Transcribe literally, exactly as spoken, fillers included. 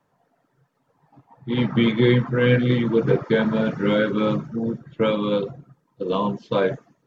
He became friendly with the camel driver who travelled alongside.